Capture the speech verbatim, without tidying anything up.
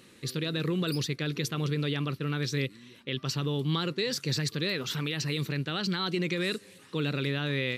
Historia de Rumba, el musical que estamos viendo ya en Barcelona desde el pasado martes, que es la historia de dos familias ahí enfrentadas. Nada tiene que ver con la realidad de,